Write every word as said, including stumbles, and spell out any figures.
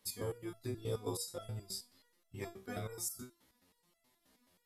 Yo tenía dos años y apenas